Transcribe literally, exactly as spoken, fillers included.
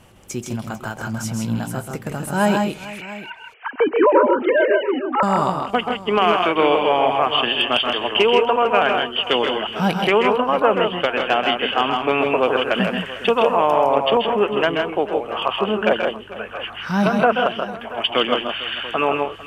地域の方楽しみになさってください。はい、今ちょうどお話ししましたけども、京王多摩川に来ております。はい、京王多摩川の駅からですね、歩いてさんぷんほどですかね、ちょうど調布南高校の蓮向かいにございます。はい、ガンダースタジアムと申しております。あの